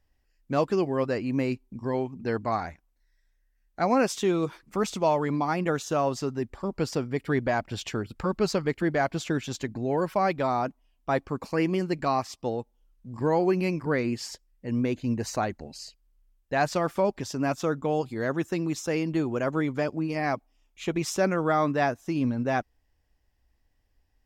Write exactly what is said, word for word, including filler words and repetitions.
milk of the world that you may grow thereby. I want us to, first of all, remind ourselves of the purpose of Victory Baptist Church. The purpose of Victory Baptist Church is to glorify God by proclaiming the gospel, growing in grace, and making disciples. That's our focus, and that's our goal here. Everything we say and do, whatever event we have, should be centered around that theme and that